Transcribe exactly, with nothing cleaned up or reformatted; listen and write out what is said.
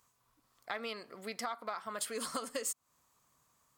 I mean, we talk about how much we love this